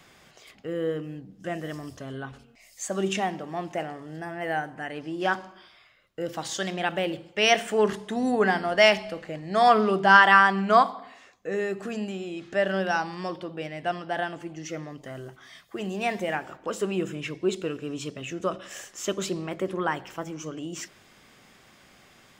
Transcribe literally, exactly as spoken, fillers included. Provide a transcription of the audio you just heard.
eh, prendere Montella. Stavo dicendo, Montella non è da dare via. eh, Fassone e Mirabelli per fortuna hanno detto che non lo daranno, eh, quindi per noi va molto bene, danno, daranno fiducia in Montella. Quindi niente raga, questo video finisce qui, spero che vi sia piaciuto. Se è così mettete un like, fatevi solo iscrivetevi.